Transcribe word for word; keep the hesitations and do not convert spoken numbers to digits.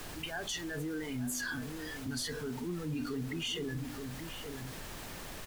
Piace la violenza, ma se qualcuno gli colpisce la, gli colpisce la